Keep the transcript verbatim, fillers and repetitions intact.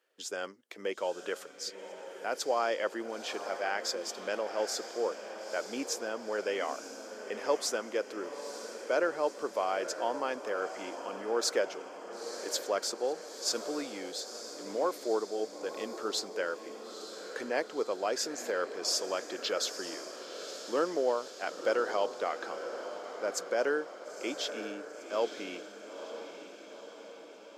them can make all the difference. That's why everyone should have access to mental health support that meets them where they are and helps them get through. BetterHelp provides online therapy on your schedule. It's flexible, simple to use, and more affordable than in-person therapy. Connect with a licensed therapist selected just for you. Learn more at better help dot com. That's better, H E L P